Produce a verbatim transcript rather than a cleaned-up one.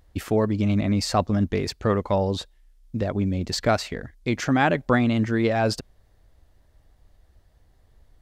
before beginning any supplement-based protocols that we may discuss here. A traumatic brain injury, as